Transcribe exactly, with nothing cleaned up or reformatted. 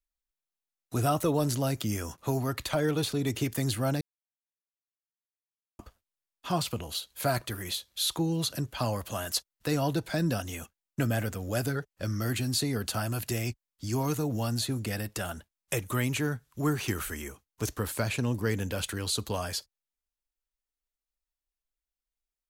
Without the ones like you, who work tirelessly to keep things running, hospitals, factories, schools, and power plants, they all depend on you. No matter the weather, emergency, or time of day, you're the ones who get it done. At Grainger, we're here for you with professional-grade industrial supplies.